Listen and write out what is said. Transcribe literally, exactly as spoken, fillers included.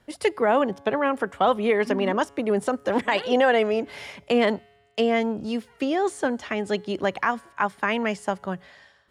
used to grow and it's been around for twelve years. I mean, I must be doing something right. You know what I mean? And and you feel sometimes like you like I'll I'll find myself going,